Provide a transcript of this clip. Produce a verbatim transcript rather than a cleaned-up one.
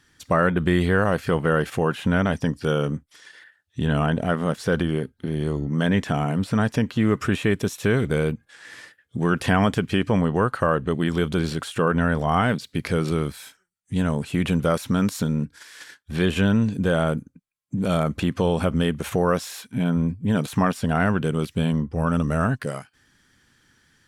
Inspired to be here. I feel very fortunate. I think the, you know, I, I've, I've said to you, you many times, and I think you appreciate this too, that we're talented people and we work hard, but we live these extraordinary lives because of, you know, huge investments and vision that uh, people have made before us. And, you know, the smartest thing I ever did was being born in America.